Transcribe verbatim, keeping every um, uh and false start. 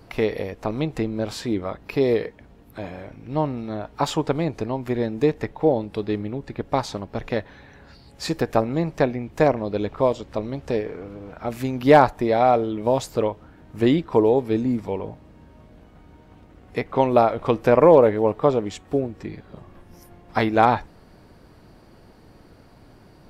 che è talmente immersiva che eh, non, assolutamente non vi rendete conto dei minuti che passano, perché siete talmente all'interno delle cose, talmente eh, avvinghiati al vostro veicolo o velivolo, e con la, col terrore che qualcosa vi spunti ai lati.